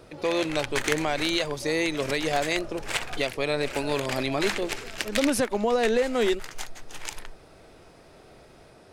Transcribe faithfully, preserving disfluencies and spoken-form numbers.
Todo lo que es María, José y los reyes adentro, y afuera le pongo los animalitos. ¿En dónde se acomoda el heno? Y